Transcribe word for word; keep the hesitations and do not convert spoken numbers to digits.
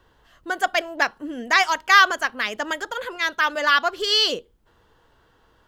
มันจะเป็นแบบได้ออสการ์มาจากไหนแต่มันก็ต้องทำงานตามเวลาป่ะพี่